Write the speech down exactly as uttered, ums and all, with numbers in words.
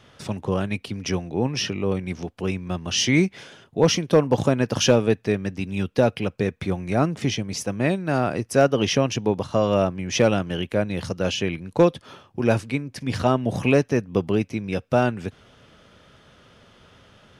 צפון קוריאני קים ג'ונג און שלא הניבו פרי ממשי. וושינגטון בוחנת עכשיו את מדיניותה כלפי פיונגיאנג, כפי שמסתמן. הצעד הראשון שבו בחר הממשל האמריקני החדש לנקוט הוא להפגין תמיכה מוחלטת בבריטים יפן ו...